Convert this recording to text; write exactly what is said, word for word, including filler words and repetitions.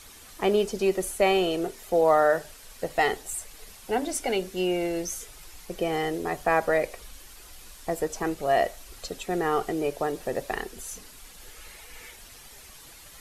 I need to do the same for the fence. And I'm just going to use, again, my fabric as a template to trim out and make one for the fence.